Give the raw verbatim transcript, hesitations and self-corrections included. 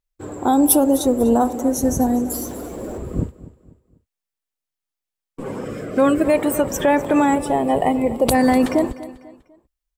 I'm sure that you will love these designs. Don't forget to subscribe to my channel and hit the bell icon.